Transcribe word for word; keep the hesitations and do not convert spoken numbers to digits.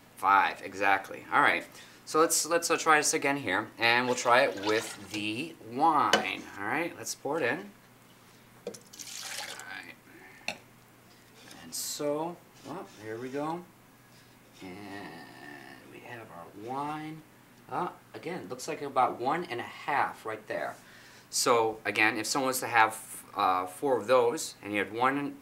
Five, exactly. All right. So let's let's uh, try this again here, and we'll try it with the wine. All right, let's pour it in. All right. And so, well, here we go. And we have our wine. Uh, again, looks like about one and a half right there. So again, if someone was to have uh, four of those, and you had one